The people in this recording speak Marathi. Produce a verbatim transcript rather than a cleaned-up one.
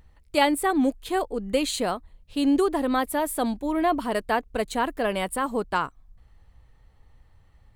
त्यांचा मुख्य उद्देश्य हिंदू धर्माचा संपूर्ण भारतात प्रचार करण्याचा होता.